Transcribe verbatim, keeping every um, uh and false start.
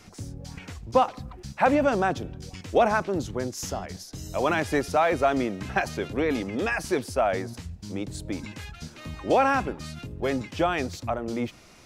But have you ever imagined what happens when size, and when I say size, I mean massive, really massive size, meets speed? What happens when giants are unleashed